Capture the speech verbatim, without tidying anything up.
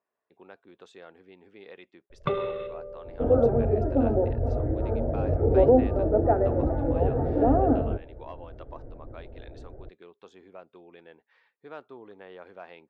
niin kuin näkyy tosiaan hyvin, hyvin erityyppistä porukkaa, että on ihan lapsiperheistä lähtien, että se on kuitenkin päihteetön tapahtuma ja, ja tällainen niin kuin avoin tapahtuma kaikille, niin se on kuitenkin ollut tosi hyvän tuulinen, hyvän tuulinen ja hyvä henki.